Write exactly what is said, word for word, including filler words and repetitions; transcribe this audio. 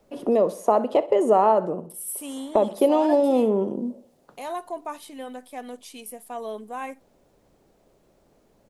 Meu, sabe que é pesado. Sim, Sabe que não, fora que não- ela compartilhando aqui a notícia falando, ai,